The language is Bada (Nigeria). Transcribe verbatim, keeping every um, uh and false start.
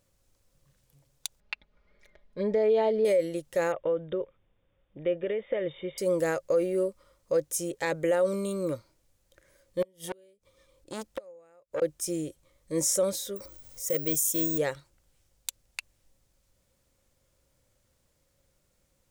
Ndayali'e lika odo degré celsius nga oyo oti ablaoninho. Nzue itowa oti nsansu sebesieya.